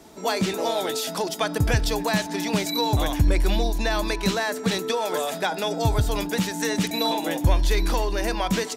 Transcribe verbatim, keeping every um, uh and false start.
White and orange, coach bout to bench your ass cause you ain't scoring. uh. Make a move now, make it last with endurance. uh. Got no aura so them bitches is ignoring. Bump J. Cole and hit my bitch